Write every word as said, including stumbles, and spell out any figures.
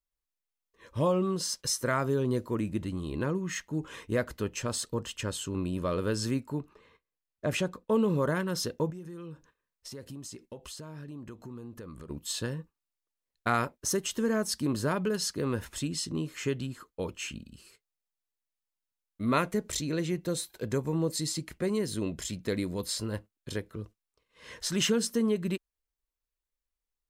Holmes strávil několik dní na lůžku, jak to čas od času míval ve zvyku, avšak onoho rána se objevil s jakýmsi obsáhlým dokumentem v ruce a se čtveráckým zábleskem v přísných šedých očích. Máte příležitost dopomoci si k penězům, příteli Watsone, řekl. Slyšel jste někdy